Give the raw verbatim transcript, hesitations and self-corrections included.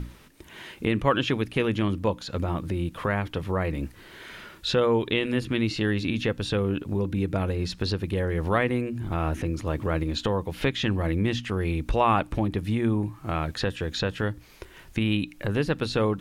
in partnership with Kaylee Jones Books about the craft of writing. So in this miniseries, each episode will be about a specific area of writing, uh, things like writing historical fiction, writing mystery, plot, point of view, uh, et cetera, et cetera. The uh, this episode